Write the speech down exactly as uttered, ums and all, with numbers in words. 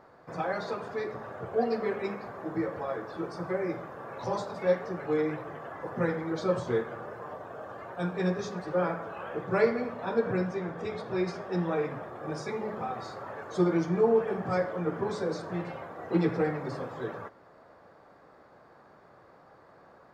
Tire substrate, only where ink will be applied. So it's a very cost-effective way of priming your substrate. And in addition to that, the priming and the printing takes place in line in a single pass. So there is no impact on the process speed when you're priming the substrate.